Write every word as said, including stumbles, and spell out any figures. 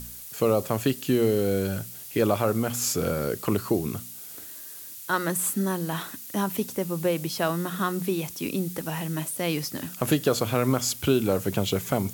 För att han fick ju hela Hermes kollektion. Ja men snälla, han fick det på baby shower, men han vet ju inte vad Hermes är just nu. Han fick alltså Hermes-prylar för kanske femtio